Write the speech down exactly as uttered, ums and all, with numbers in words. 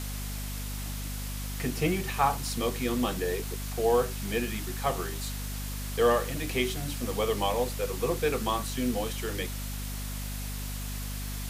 Continued hot and smoky on Monday with poor humidity recoveries. There are indications from the weather models that a little bit of monsoon moisture may